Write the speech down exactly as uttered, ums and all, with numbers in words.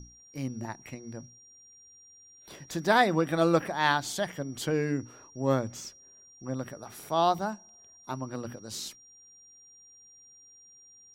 in that kingdom. Today we're going to look at our second two words. We're going to look at the Father and we're going to look at the Spirit.